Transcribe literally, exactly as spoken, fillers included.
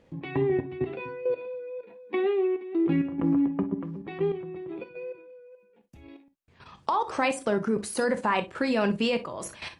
All Chrysler Group certified pre-owned vehicles